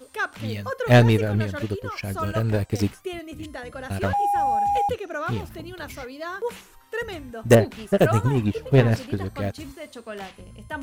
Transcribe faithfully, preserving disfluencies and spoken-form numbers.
Bien, Elmira milyen tudatossággal rendelkezik. De szeretnék mégis olyan eszközöket,